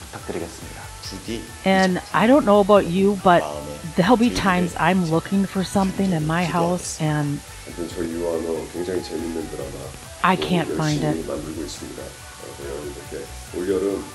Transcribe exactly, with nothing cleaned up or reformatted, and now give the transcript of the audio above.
부탁드리겠습니다. 부디. And I don't know about you, but there'll be times I'm looking for something in my house and 저 유아너 굉장히 재밌는 드라마 I can't find it. 만들고 있습니다. 여러분들께 올여름